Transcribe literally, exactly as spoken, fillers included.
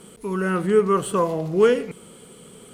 On a un vieux beurre en bouée.